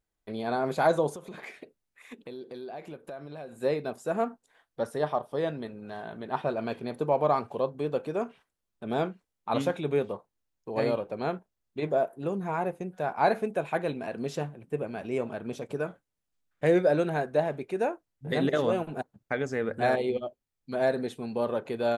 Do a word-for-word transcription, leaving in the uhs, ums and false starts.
يعني انا مش عايز اوصف لك ال- الاكله بتعملها ازاي نفسها. بس هي حرفيا من من احلى الاماكن. هي بتبقى عباره عن كرات بيضه كده، تمام، على امم. شكل بيضه صغيره، ايوه. تمام. بيبقى لونها، عارف انت عارف انت الحاجه المقرمشه اللي بتبقى مقليه ومقرمشه كده، هي بيبقى لونها ذهبي كده، غامق شويه بقلاوه. ومقرمش. حاجه زي بقلاوه. ايوه، مقرمش من بره كده،